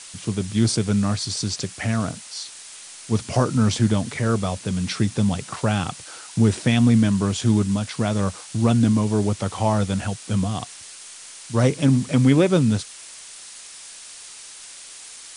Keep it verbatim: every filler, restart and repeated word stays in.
with abusive and narcissistic parents, with partners who don't care about them and treat them like crap, with family members who would much rather run them over with a car than help them up, right? And and we live in this